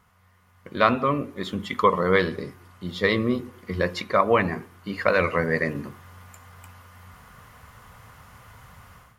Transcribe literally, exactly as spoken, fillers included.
Landon es un chico rebelde y Jamie es la chica buena, hija del reverendo.